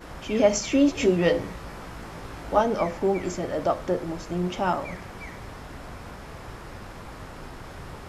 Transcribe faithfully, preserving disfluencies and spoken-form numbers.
She has three children, one of whom is an adopted Muslim child.